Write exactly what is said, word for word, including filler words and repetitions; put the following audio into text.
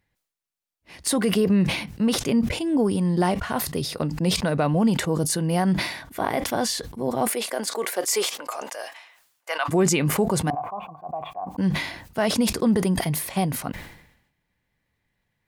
Zugegeben, mich den Pinguinen leibhaftig und nicht nur über Monitore zu nähern, war etwas, worauf ich ganz gut verzichten konnte. Denn obwohl sie im Fokus meiner Forschungsarbeit standen, war ich nicht unbedingt ein Fan von.